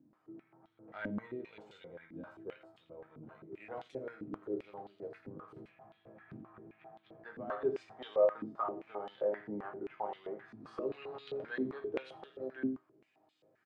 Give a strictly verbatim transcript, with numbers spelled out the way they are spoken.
I immediately started getting death threats over my inaction because it only gets worse. If I just give up and stop doing anything after twenty weeks, someone may get desperate and do